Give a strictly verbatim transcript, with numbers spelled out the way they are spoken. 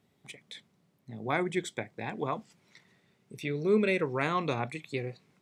object. Now, why would you expect that? Well, if you illuminate a round object, you